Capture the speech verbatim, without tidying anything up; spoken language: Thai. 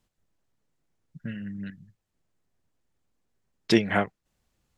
อืมจริงครับ